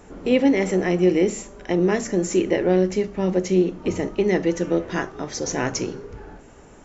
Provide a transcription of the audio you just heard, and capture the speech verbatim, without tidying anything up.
Even as an idealist, I must concede that relative poverty is an inevitable part of society.